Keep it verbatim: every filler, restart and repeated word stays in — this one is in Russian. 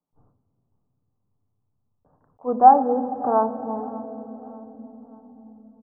Куда есть красное?